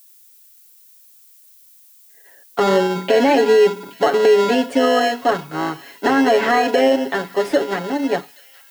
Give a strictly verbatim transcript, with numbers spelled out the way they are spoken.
Ờ, cái này thì bọn mình đi chơi khoảng uh, ba ngày hai đêm, à có sự ngắn hơn nhỉ?